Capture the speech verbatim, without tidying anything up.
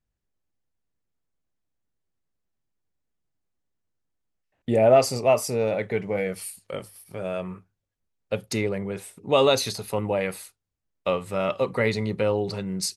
Yeah, that's a, that's a, a good way of of um of dealing with. Well, that's just a fun way of of uh, upgrading your build and